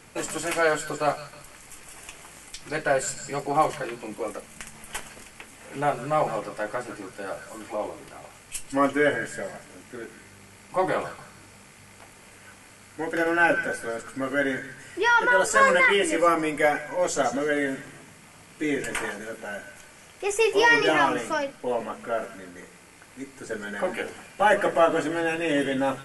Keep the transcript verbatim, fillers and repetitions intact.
Olisiko sekä, jos tota vetäisi joku hauska jutun tuolta nauhalta tai kasetilta ja olisi laulaminen alla? Mä oon tehnyt sellaista. Kokeillaanko? Mulla on pitänyt näyttää sitä joskus. Mä vedin... Joo, piti olla semmonen biisi vaan minkä osa. Mä vedin biisin siihen jotain. Ja sit Jani halusi soittaa. Paul McCartney, niin vittu se menee. Kokeillaan. Paikkapaa, kun se menee niin hyvin nappiin.